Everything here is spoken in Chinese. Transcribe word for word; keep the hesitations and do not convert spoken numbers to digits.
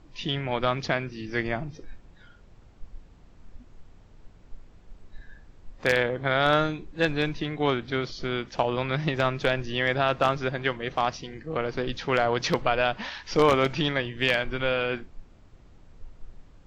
听某张专辑这个样子。对，可能认真听过的就是草东的那张专辑，因为他当时很久没发新歌了，所以一出来我就把它所有都听了一遍，真的